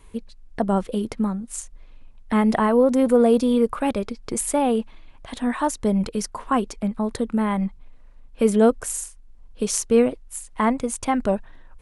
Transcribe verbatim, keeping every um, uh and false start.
above eight months, and I will do the lady the credit to say that her husband is quite an altered man. His looks, his spirits, and his temper